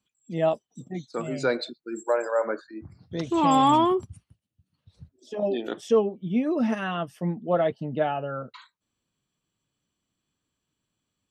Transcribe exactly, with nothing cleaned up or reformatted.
Yep. Big so fan. He's anxiously running around my feet. Big fan. So, yeah. so you have, from what I can gather,